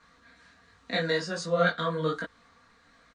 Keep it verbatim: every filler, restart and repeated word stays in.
And this is what I'm looking